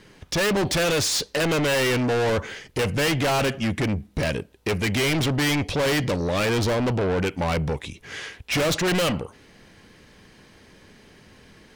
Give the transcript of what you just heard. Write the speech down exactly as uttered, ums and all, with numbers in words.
Table tennis, M M A, and more. If they got it, you can bet it. If the games are being played, the line is on the board at MyBookie. Just remember,